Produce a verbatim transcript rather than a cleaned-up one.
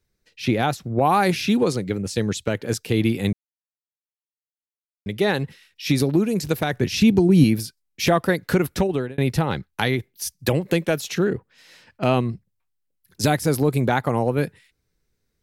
She asked why she wasn't given the same respect as Katie and And again, she's alluding to the fact that she believes Shao-Crank could have told her at any time. I don't think that's true. Um, Zach says, looking back on all of it,